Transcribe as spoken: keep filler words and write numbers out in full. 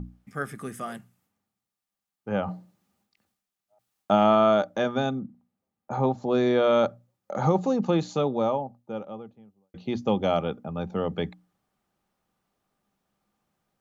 Perfectly fine. Yeah. Uh, and then hopefully, uh, hopefully he plays so well that other teams are like, he still got it, and they throw a big.